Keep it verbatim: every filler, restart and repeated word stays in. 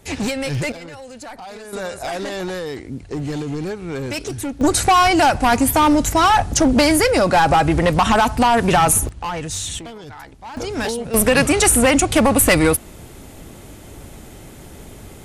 Yemekte gene olacak diyorsunuz. Öyle öyle gelebilir. Peki Türk mutfağıyla Pakistan mutfağı çok benzemiyor galiba birbirine. Baharatlar biraz ayrışıyor evet. galiba değil mi? Şimdi ızgara deyince siz en çok kebabı seviyorsunuz.